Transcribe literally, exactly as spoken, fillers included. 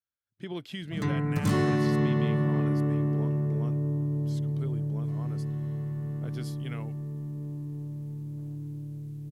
People accuse me of that now, but it's just me being honest, being blunt, blunt, just completely blunt honest. I just, you know,